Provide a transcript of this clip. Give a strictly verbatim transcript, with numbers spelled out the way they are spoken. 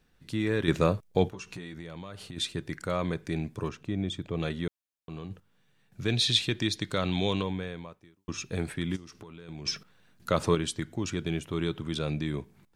Η έρηδα, όπως και η διαμάχη σχετικά με την προσκύνηση των Αγίων δεν συσχετίστηκαν μόνο με αιματηρούς εμφυλίους πολέμους, καθοριστικούς για την ιστορία του Βυζαντίου,